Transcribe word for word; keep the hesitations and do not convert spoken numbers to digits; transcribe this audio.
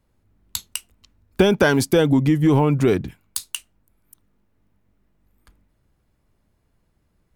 ten times ten go give you one hundred.